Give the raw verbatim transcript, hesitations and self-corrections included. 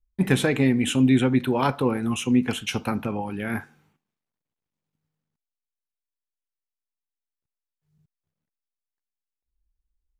Te sai che mi sono disabituato e non so mica se c'ho tanta voglia, eh.